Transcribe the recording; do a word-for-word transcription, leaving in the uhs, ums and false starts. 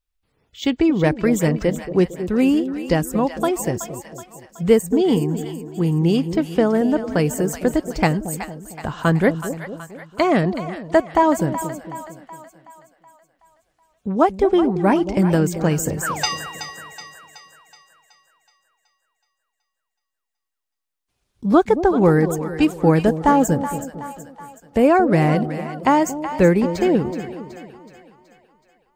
should be represented with three decimal places. This means we need to fill in the places for the tenths, the hundredths, and the thousandths. What do we write in those places? Look at the words before the thousandths. They are read as thirty-two.